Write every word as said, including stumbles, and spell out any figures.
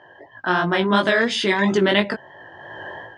Uh, my mother, Sharon Domenico,